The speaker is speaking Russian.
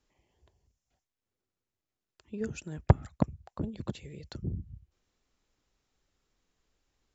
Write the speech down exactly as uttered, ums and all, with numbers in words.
южный парк конъюнктивит